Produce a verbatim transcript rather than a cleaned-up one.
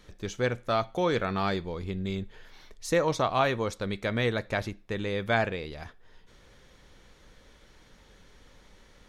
Että jos vertaa koiran aivoihin, niin se osa aivoista, mikä meillä käsittelee värejä,